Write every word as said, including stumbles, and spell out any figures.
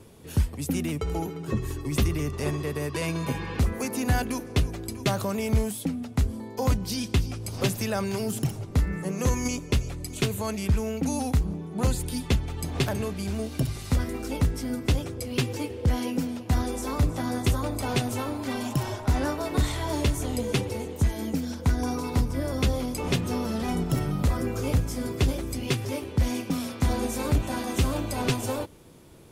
We still dey poke, we still dey tend to the dengue. Waiting I do, back on the news. O G, but still I'm new school. And know me, straight from the lungu. Broski, I know be move. One click, two click, three click, bang. Dollars on, dollars on, dollars on me. All I wanna have is a really good time. All I wanna do is do it up. One click, two click, three click, bang. Dollars on, dollars on, dollars on.